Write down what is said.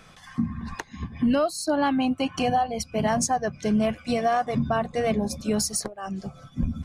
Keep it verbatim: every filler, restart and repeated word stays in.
No solamente queda la esperanza de obtener piedad de parte de los dioses orando.